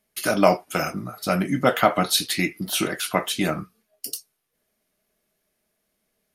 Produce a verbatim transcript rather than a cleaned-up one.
nicht erlaubt werden, seine Überkapazitäten zu exportieren.